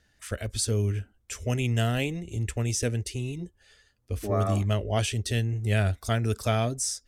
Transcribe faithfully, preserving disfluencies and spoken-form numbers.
for episode twenty-nine in twenty seventeen before wow. the Mount Washington, yeah, climb to the clouds.